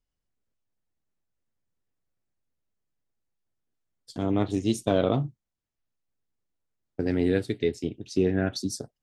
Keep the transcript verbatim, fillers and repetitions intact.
O sea, narcisista, ¿verdad? Pues de medir eso que sí, sí es narciso.